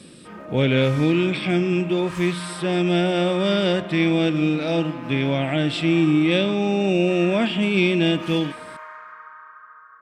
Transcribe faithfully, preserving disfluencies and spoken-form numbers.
وله الحمد في السماوات والأرض وعشيا وحين تظهرون